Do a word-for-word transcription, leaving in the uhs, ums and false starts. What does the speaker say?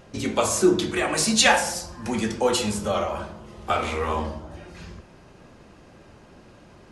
Идите по ссылке прямо сейчас. Будет очень здорово. Поржем.